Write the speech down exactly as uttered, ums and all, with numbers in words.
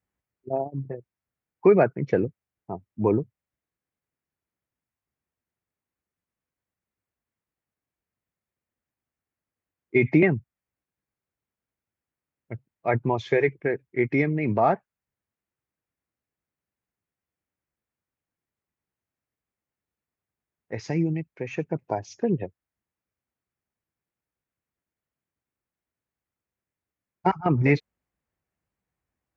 याद है। कोई बात नहीं चलो। हाँ, बोलो। एटीएम। एटमॉस्फेरिक। एटीएम नहीं, बार। ऐसा यूनिट प्रेशर का पास्कल है। हाँ हाँ, ब्लेस।